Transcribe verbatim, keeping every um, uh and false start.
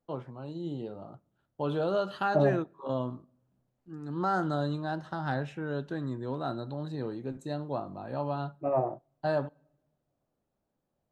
有什么意义了。我觉得它这嗯个，嗯，慢呢，应该它还是对你浏览的东西有一个监管吧，要不然嗯。它也不